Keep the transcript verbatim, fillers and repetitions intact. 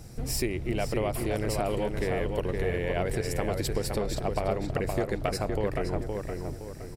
Sí, y la aprobación, sí, y la aprobación es algo que, es algo por lo que, que a veces estamos dispuestos a pagar un precio que pasa por...